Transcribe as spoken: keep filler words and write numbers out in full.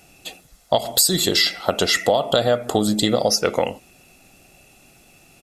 Auch psychisch hatte Sport daher positive Auswirkungen.